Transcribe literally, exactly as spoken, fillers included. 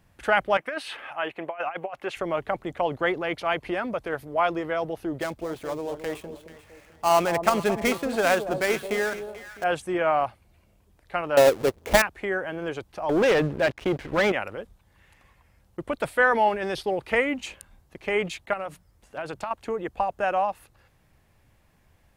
trap like this. Uh, you can buy, I bought this from a company called Great Lakes I P M, but they're widely available through Gempler's or other locations. Um, and it comes in pieces. It has the base here, has the uh, kind of the, the cap here, and then there's a, a lid that keeps rain out of it. We put the pheromone in this little cage. The cage kind of has a top to it. You pop that off.